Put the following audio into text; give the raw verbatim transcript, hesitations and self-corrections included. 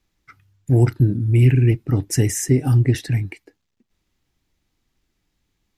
Wurden mehrere Prozesse angestrengt.